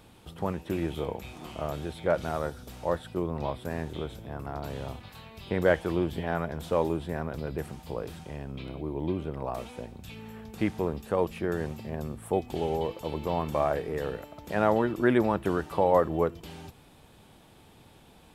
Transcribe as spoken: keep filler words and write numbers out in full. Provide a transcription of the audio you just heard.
I was twenty-two years old. Uh, just gotten out of art school in Los Angeles, and I uh, came back to Louisiana and saw Louisiana in a different place, and uh, we were losing a lot of things. People and culture and, and folklore of a gone by era. And I really wanted to record what